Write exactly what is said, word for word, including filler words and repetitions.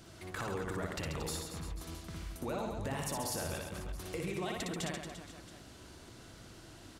colored rectangles. Well, that's all seven. If you'd like to protect